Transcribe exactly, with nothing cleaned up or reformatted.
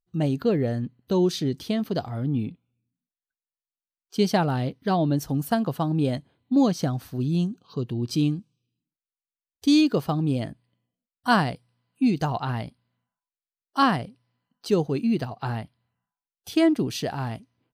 每个人都是天父的儿女。接下来，让我们从三个方面默想福音和读经。第一个方面，爱遇到爱，爱就会遇到爱。天主是爱，